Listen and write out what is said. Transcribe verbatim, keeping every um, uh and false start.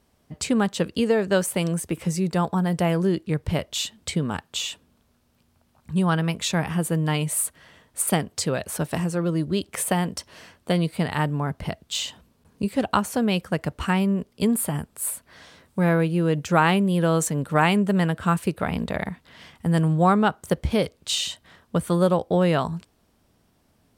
too much of either of those things because you don't want to dilute your pitch too much. You want to make sure it has a nice scent to it. So if it has a really weak scent, then you can add more pitch. You could also make like a pine incense where you would dry needles and grind them in a coffee grinder and then warm up the pitch with a little oil